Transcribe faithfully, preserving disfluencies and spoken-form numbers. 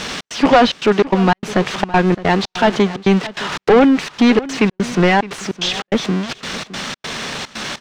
Jurastudium meistert Fragen, Lernstrategien und vieles, vieles mehr zu besprechen.